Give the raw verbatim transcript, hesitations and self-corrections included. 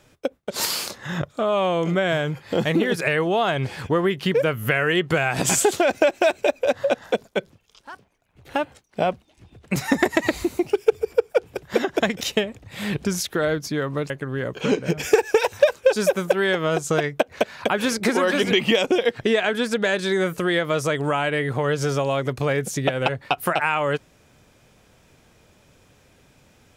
Oh, man. And here's A one, where we keep the very best. Hup. Hup. I can't describe to you how much I can re-up right now. Just the three of us, like, I'm just cause working I'm just, together. Yeah, I'm just imagining the three of us like riding horses along the plains together for hours.